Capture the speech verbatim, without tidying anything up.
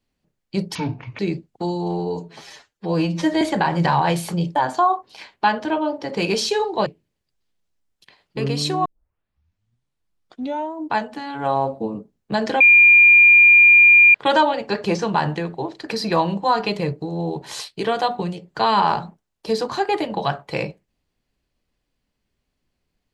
음, 유튜브도 있고, 뭐 인터넷에 많이 나와 있으니까 서 만들어 보는데 되게 쉬운 거, 되게 쉬워 음, 그냥, 만들어 보, 만들어 그러다 보니까 계속 만들고 또 계속 연구하게 되고 이러다 보니까 계속 하게 된 것 같아.